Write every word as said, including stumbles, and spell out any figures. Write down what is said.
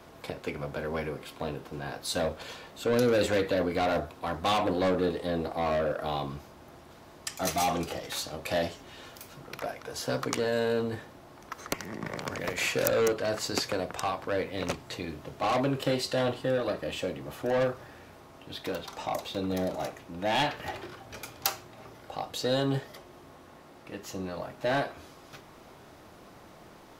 Can't think of a better way to explain it than that. So, so anyways, right there we got our, our bobbin loaded in our um, our bobbin case. Okay, so I'm gonna back this up again. We're gonna show that's just gonna pop right into the bobbin case down here, like I showed you before. Just goes pops in there like that. Pops in, gets in there like that.